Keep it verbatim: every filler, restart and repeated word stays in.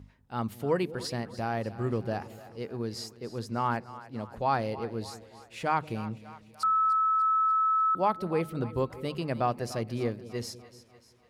Um, forty percent died a brutal death. It was it was not, you know, quiet. It was shocking. Walked away from the book thinking about this idea of this